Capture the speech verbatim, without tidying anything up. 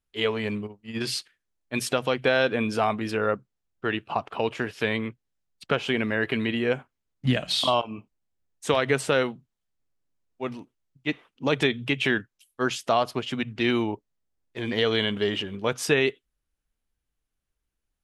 alien movies and stuff like that, and zombies are a pretty pop culture thing, especially in American media. Yes. Um, so I guess I would get like to get your first thoughts what you would do in an alien invasion. Let's say